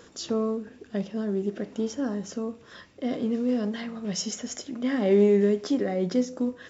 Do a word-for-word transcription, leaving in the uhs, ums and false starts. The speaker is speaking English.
so I cannot really practise ah so uh in the middle of the night while my sister sleep then I legit like just go